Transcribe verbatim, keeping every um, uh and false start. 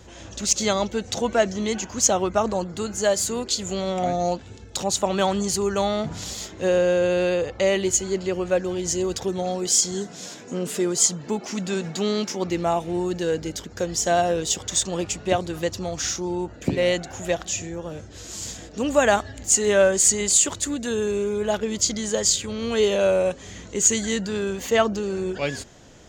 Tout ce qui est un peu trop abîmé, du coup, ça repart dans d'autres assos qui vont... Ouais. transformer en isolant, euh, elle essayer de les revaloriser autrement aussi. On fait aussi beaucoup de dons pour des maraudes, des trucs comme ça, euh, sur tout ce qu'on récupère de vêtements chauds, plaids, couvertures. Euh. Donc voilà, c'est, euh, c'est surtout de la réutilisation et euh, essayer de faire de... Ouais.